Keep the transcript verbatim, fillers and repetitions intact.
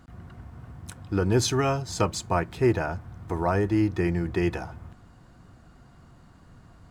Lonicera subspicata, variety denudata.